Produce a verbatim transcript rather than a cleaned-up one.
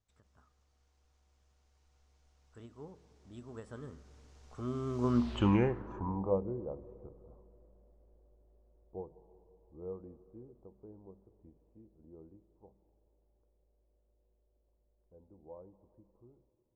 됐다. 그리고 미국에서는 궁금증의 증가를 야기시켰다. But where is the famous beach really from? And why do people